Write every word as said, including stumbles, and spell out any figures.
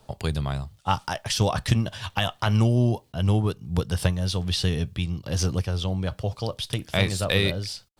What played them either. I, I so I couldn't. I I know I know what, what the thing is. Obviously, it being is it like a zombie apocalypse type thing? It's, is that what it, it is?